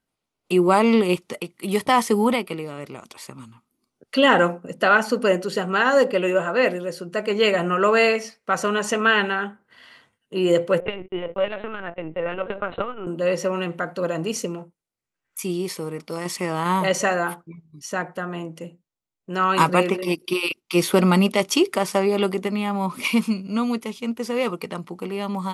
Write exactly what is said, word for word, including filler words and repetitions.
igual est- yo estaba segura de que lo iba a ver la otra semana. Claro, estaba súper entusiasmada de que lo ibas a ver y resulta que llegas, no lo ves, pasa una semana y después, te- y después de la semana te enteras lo que pasó, debe ser un impacto grandísimo Sí, sobre todo a esa a edad. esa edad. Exactamente. No, Aparte increíble. que, que, que su hermanita chica sabía lo que teníamos, que no mucha gente sabía, porque tampoco le íbamos a,